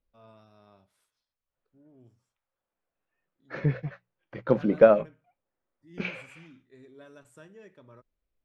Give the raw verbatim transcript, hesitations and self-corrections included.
Ah, uf. Y Es la, complicado. bueno, sí, sí, sí, eh, la lasaña de camarón